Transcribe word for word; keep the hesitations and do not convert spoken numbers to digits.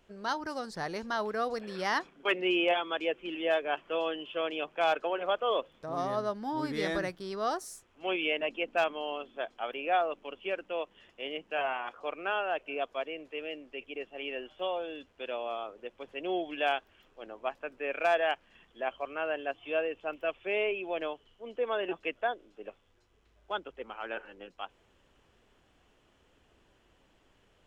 Mauro González. Mauro, buen día. Buen día, María Silvia, Gastón, Johnny, Oscar. ¿Cómo les va a todos? Todo muy bien, muy bien. bien por aquí. ¿Y vos? Muy bien, aquí estamos abrigados, por cierto, en esta jornada que aparentemente quiere salir el sol, pero después se nubla. Bueno, bastante rara la jornada en la ciudad de Santa Fe y bueno, un tema de los que tan... de los ¿Cuántos temas hablaron en el P A S?